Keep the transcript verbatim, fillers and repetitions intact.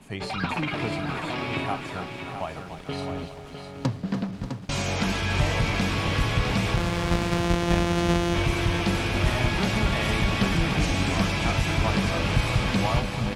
facing two prisoners captured by the police.